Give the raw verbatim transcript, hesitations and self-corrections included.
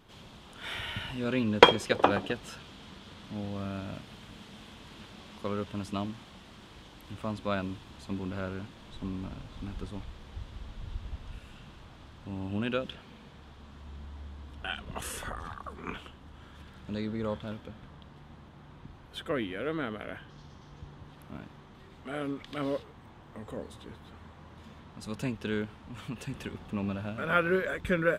Jag ringde till Skatteverket och eh, kollade upp hennes namn. Det fanns bara en som bodde här som, som hette så. Och hon är död. Nej, vad fan. Hon ligger begravd här uppe. Skojar du med mig det? Nej. Men, men vad, vad konstigt. Alltså vad tänkte du, vad tänkte du uppnå med det här? Men hade du, kunde du,